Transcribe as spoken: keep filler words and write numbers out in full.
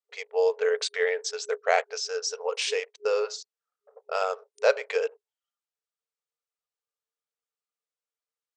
people, their experiences, their practices, and what shaped those. Um, that'd be good.